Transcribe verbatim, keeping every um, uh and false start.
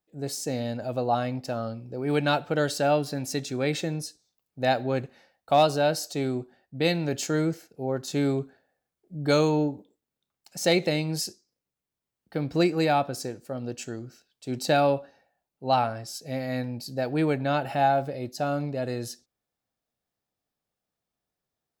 the sin of a lying tongue, that we would not put ourselves in situations that would cause us to bend the truth or to go say things completely opposite from the truth, to tell lies, and that we would not have a tongue that is